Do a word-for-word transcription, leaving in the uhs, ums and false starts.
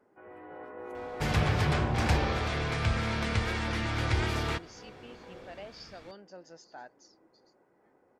Municipis difereix segons els estats.